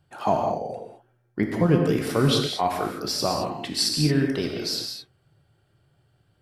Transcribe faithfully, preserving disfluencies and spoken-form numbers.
Hall reportedly first offered the song to Skeeter Davis.